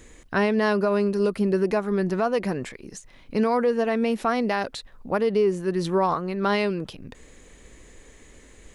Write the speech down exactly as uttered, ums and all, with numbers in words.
I am now going to look into the government of other countries, in order that I may find out what it is that is wrong in my own kingdom.